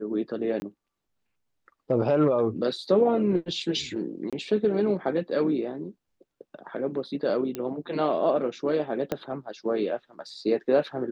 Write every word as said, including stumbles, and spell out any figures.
وايطاليانو. طب حلو قوي. بس طبعا مش مش مش فاكر منهم حاجات قوي يعني، حاجات بسيطة قوي، اللي هو ممكن اقرا شوية حاجات افهمها شوية، افهم اساسيات كده، افهم